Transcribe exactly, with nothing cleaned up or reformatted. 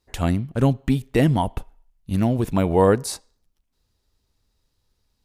time. I don't beat them up, you know, with my words.